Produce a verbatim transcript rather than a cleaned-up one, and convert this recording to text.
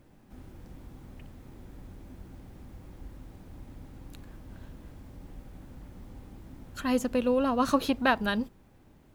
ใครจะไปรู้ล่ะว่าเขาคิดแบบนั้น